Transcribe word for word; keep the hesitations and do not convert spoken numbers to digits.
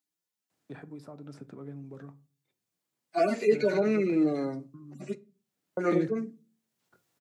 بيحبوا يساعدوا الناس اللي بتبقى جايه من بره. عارف ايه كمان؟ مم. حلو إيه؟ جدا